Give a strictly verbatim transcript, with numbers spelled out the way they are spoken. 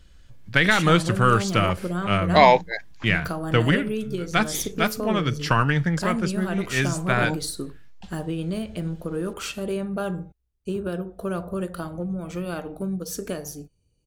They got most of her stuff. Um, oh, okay. Yeah. The weird. That's that's one of the charming things about this movie is that.